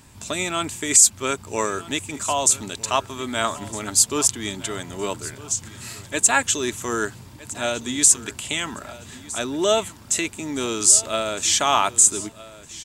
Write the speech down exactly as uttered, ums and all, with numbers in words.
playing on Facebook or making calls from the top of a mountain when I'm supposed to be enjoying the wilderness. It's actually for uh, the use of the camera. I love taking those uh, shots that we